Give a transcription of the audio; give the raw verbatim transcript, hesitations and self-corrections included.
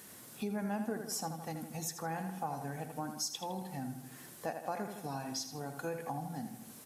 He remembered something his grandfather had once told him, that butterflies were a good omen.